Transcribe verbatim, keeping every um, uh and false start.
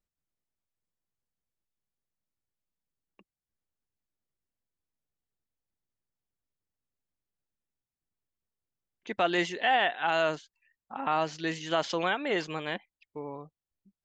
Tipo, a legis... é, as, as legislação é a mesma, né? Tipo,